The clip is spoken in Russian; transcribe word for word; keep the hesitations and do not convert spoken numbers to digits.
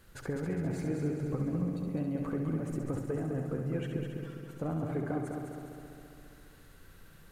В близкое время следует упомянуть и о необходимости постоянной поддержки стран африканского